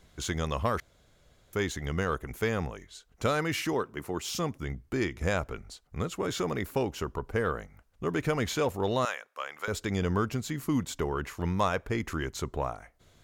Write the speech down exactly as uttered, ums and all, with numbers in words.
focusing on the harsh facing American families. Time is short before something big happens, and that's why so many folks are preparing. They're becoming self-reliant by investing in emergency food storage from My Patriot Supply.